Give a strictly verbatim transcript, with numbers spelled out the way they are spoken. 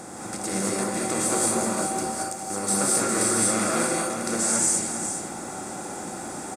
Pietro piuttosto conformati, nonostante la prossimità,